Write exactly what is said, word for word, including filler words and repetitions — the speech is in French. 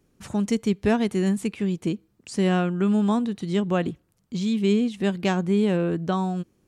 affronter tes peurs et tes insécurités. C'est euh, le moment de te dire, bon allez, j'y vais, je vais regarder euh, dans